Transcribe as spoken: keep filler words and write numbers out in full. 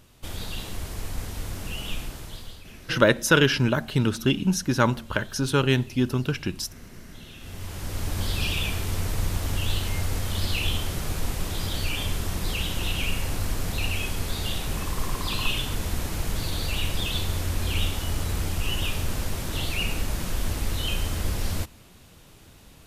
Schweizerischen Lackindustrie insgesamt praxisorientiert unterstützt.